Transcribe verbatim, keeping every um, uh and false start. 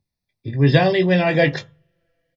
It was only when I got